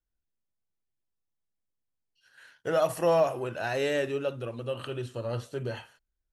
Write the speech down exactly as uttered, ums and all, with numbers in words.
الافراح والاعياد يقول لك ده رمضان خلص فانا هصطبح.